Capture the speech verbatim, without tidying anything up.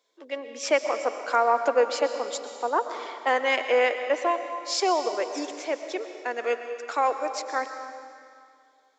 Bugün bir şey konuştuk, kahvaltıda böyle bir şey konuştuk falan. Yani e, mesela şey olur böyle ilk tepkim hani böyle kavga çıkart